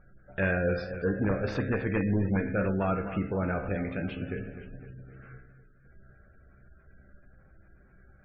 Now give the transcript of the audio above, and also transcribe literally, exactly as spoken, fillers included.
as a, you know, a significant movement that a lot of people are now paying attention to.